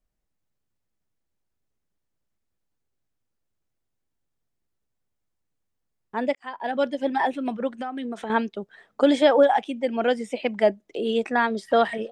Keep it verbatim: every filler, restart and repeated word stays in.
عندك حق، انا برضو فيلم الف مبروك ده عمري ما فهمته. كل شويه اقول اكيد المره دي صحي بجد، يطلع مش صاحي.